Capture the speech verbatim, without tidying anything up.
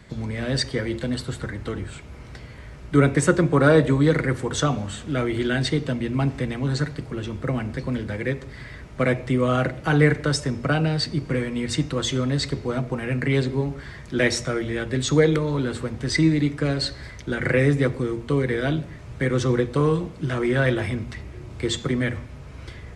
comunidades que habitan estos territorios. Durante esta temporada de lluvias reforzamos la vigilancia y también mantenemos esa articulación permanente con el DAGRET para activar alertas tempranas y prevenir situaciones que puedan poner en riesgo la estabilidad del suelo, las fuentes hídricas, las redes de acueducto veredal, pero sobre todo la vida de la gente, que es primero.